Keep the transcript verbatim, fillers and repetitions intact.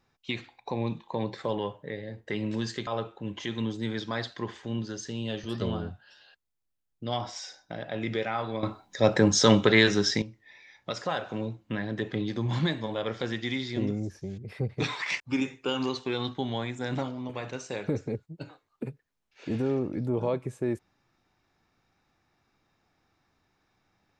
que, como, como tu falou, é, tem música que fala contigo nos níveis mais profundos, assim, e ajudam Sim. a, nossa, a, a liberar alguma, aquela tensão presa, assim. Mas claro, como, né, depende do momento, não dá pra fazer dirigindo, Sim, sim. gritando aos plenos pulmões, né, não, não vai dar certo. E do, e do rock, você